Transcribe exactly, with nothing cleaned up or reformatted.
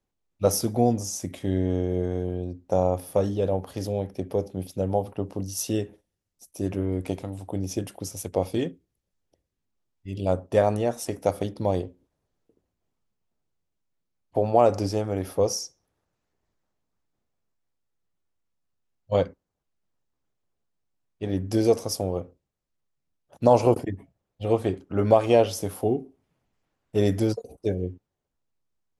La seconde, c'est que t'as failli aller en prison avec tes potes, mais finalement, avec le policier, c'était le quelqu'un que vous connaissiez, du coup, ça s'est pas fait. Et la dernière, c'est que t'as failli te marier. Pour moi, la deuxième, elle est fausse. Ouais. Et les deux autres, elles sont vraies. Non, je refais. Je refais. Le mariage, c'est faux. Et les deux autres, c'est vrai.